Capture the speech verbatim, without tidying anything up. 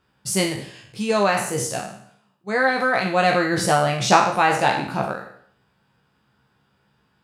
P O S system. Wherever and whatever you're selling, Shopify's got you covered.